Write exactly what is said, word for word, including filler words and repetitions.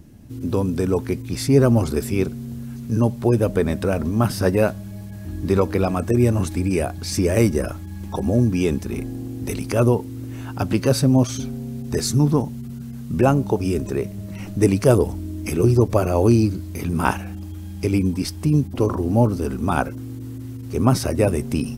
donde lo que quisiéramos decir no pueda penetrar más allá de lo que la materia nos diría si a ella, como un vientre delicado, aplicásemos desnudo, blanco vientre, delicado el oído para oír el mar, el indistinto rumor del mar, que más allá de ti